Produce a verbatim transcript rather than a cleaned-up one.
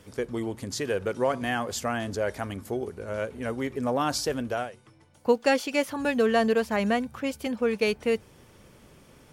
that we will consider. But right now, Australians are coming forward. Uh, you know, we in the last seven days. 고가 시계 선물 논란으로 사임한 크리스틴 홀게이트